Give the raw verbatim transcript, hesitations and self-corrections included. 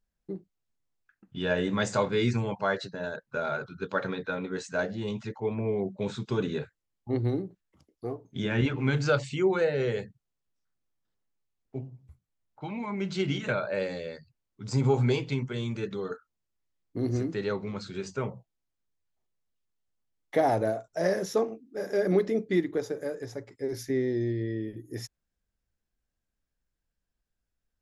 E aí, mas talvez uma parte da, da- do departamento da universidade entre como consultoria. Uhum. Não? E aí, o meu desafio é o- como eu mediria é, o desenvolvimento empreendedor? Você Uhum. teria alguma sugestão? Cara, é, são, é, é muito empírico essa, essa, esse,